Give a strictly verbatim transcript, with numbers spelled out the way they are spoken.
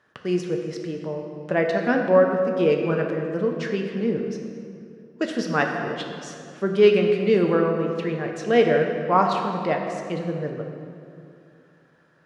pleased with these people, that I took on board with the gig one of their little tree canoes, which was my foolishness, for gig and canoe were only three nights later washed from the decks into the Midland.